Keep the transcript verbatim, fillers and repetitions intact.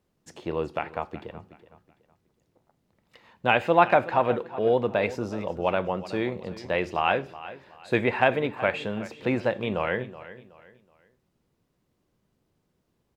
kilos back up again. Now, I feel like I've covered all the bases of what I want to in today's live. So if you have any questions, please let me know.